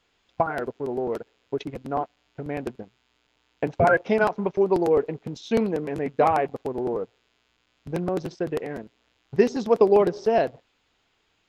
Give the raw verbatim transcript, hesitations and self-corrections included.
fire before the Lord, which he had not commanded them. And fire came out from before the Lord and consumed them, and they died before the Lord. Then Moses said to Aaron, "This is what the Lord has said.